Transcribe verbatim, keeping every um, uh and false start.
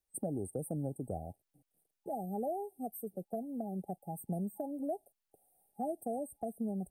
ist Marlose von Nötigau. Ja, hallo, herzlich willkommen beim Podcast Menschenglück. Heute sprechen wir mit